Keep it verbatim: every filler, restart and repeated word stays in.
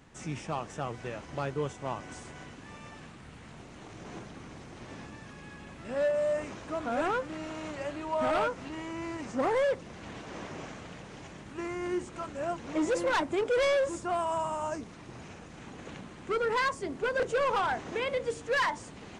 See sharks out there by those rocks. Hey, come huh? help me! Anyone, huh? please! What? Please come help me! Is this what I think it is? Die. Brother Hassan, Brother Johar, man in distress!